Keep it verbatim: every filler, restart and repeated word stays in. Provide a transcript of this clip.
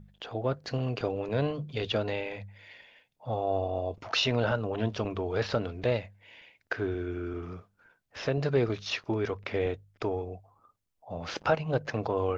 저 같은 경우는 예전에 어, 복싱을 한 오 년 정도 했었는데 그 샌드백을 치고 이렇게 또 어, 스파링 같은 걸